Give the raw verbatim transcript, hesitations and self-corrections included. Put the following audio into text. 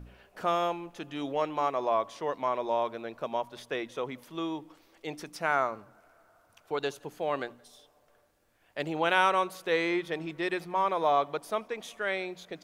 come to do one monologue, short monologue, and then come off the stage. So he flew into town for this performance. And he went out on stage and he did his monologue, but something strange continued.